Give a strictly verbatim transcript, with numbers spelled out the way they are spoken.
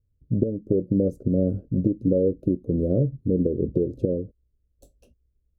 dong pud Mosque ma dit loyo ki kunyao me lobo del col